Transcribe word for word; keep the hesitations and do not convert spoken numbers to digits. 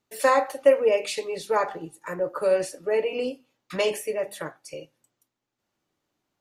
The fact that the reaction is rapid and occurs readily makes it attractive.